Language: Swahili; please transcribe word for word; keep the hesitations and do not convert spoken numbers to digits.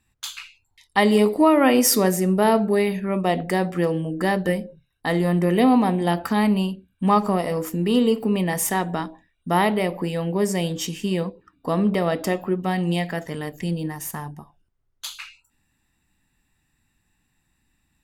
Aliyekuwa rais wa Zimbabwe Robert Gabriel Mugabe aliondolewa mamlakani mwaka wa elfu mbili kumi na saba baada ya kuiongoza nchi hiyo kwa muda wa takriban miaka thelathini na saba.